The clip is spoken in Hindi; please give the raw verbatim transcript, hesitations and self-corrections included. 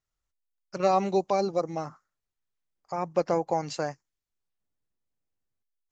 राम गोपाल वर्मा। आप बताओ कौन सा है।